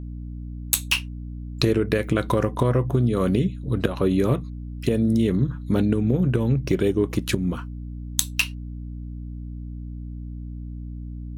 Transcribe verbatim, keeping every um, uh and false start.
Teru dek la korokoro kunyoni udahoyot pien nyim manumu dong kirego kichuma.